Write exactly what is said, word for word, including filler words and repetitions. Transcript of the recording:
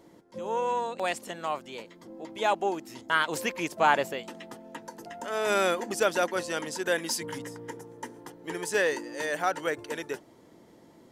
The Western of the Obia boat. Ah, o secret part say. Uh, who besides that question? I mean, say that any secret. I mean, say hard work, anything.